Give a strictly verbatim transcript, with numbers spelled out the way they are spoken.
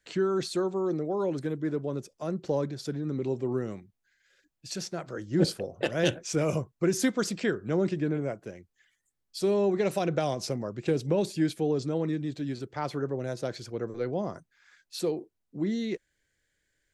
secure server in the world is going to be the one that's unplugged, sitting in the middle of the room. It's just not very useful, right? So, but it's super secure. No one can get into that thing. So we got to find a balance somewhere, because most useful is no one needs to use a password. Everyone has access to whatever they want. So we